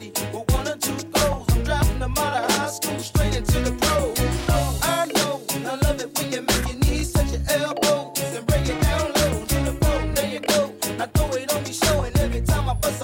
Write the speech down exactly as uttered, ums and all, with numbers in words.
With one or two goals, I'm dropping them out of high school straight into the pros. I know, I love it when you make your knees touch your elbows and bring it down low to the floor. There you go. Now throw it on me, showing every time I bust